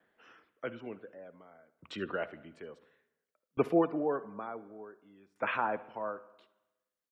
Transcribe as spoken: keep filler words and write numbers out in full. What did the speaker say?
I just wanted to add my geographic details. The fourth ward, my ward, is the Hyde Park